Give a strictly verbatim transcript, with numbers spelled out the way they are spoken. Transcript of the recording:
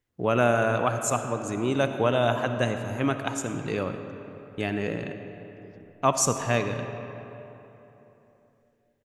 ولا واحد صاحبك زميلك ولا حد هيفهمك احسن من الاي اي. يعني ابسط حاجه.